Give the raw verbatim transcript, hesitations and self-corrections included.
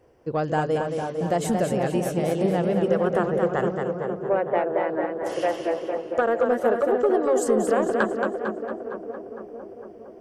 Igualdade da Xunta de Galicia. Elena, benvida, boa tarde, que tal? Boa tarde, Ana. Gracias. Para comenzar, como podemos entrar a...